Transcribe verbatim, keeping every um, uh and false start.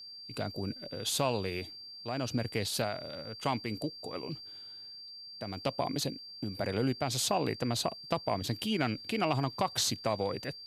ikään kuin sallii lainausmerkeissä Trumpin kukkoilun tämän tapaamisen ympärillä, ylipäänsä sallii tämän tapaamisen. Kiinan, Kiinallahan on kaksi tavoitetta.